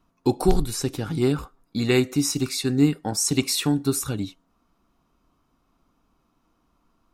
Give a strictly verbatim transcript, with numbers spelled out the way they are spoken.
Au cours de sa carrière, il a été sélectionné en sélection d'Australie.